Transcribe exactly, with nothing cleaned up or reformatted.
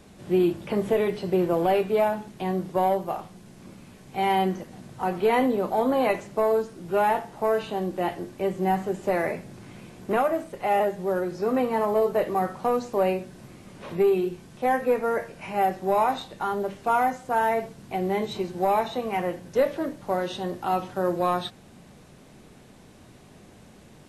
the considered to be the labia and vulva. And again, you only expose that portion that is necessary. Notice as we're zooming in a little bit more closely, the caregiver has washed on the far side, and then she's washing at a different portion of her wash.